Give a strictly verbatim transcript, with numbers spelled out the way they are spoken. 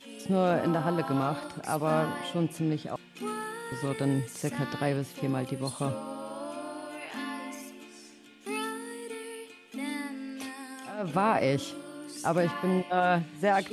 Nur in der Halle gemacht, aber schon ziemlich auch so dann circa drei bis viermal die Woche. Äh, war ich, aber ich bin äh, sehr aktiv.